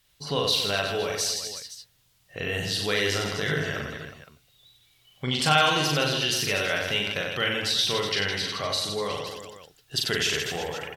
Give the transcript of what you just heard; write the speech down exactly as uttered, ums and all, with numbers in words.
close for that voice, and his way is unclear to him. When you tie all these messages together, I think that Brendan's historic journeys across the world is pretty straightforward.